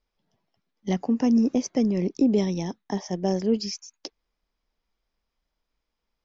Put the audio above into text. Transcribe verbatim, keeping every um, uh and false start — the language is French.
La compagnie espagnole Iberia a sa base logistique.